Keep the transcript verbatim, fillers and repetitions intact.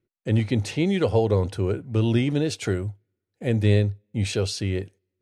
and you continue to hold on to it, believing it's true, and then you shall see it